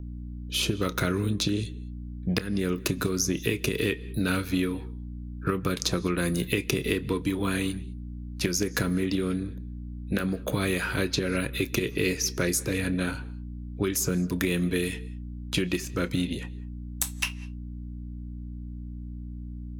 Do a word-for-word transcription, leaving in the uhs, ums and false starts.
Sheebah Karungi, Daniel Kigozi aka Navio, Robert Chagulanyi aka Bobby Wine, Jose Chameleon, Namukwaya Hajara aka Spice Diana, Wilson Bugembe, Judith Babiria.